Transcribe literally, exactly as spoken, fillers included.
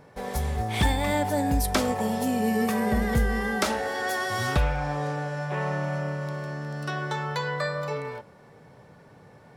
Heaven's with you.